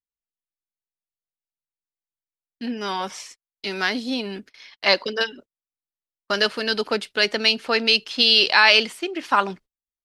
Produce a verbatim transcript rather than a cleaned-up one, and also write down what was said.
Nossa, imagino. É, quando eu quando eu fui no do Coldplay também foi meio que ah, eles sempre falam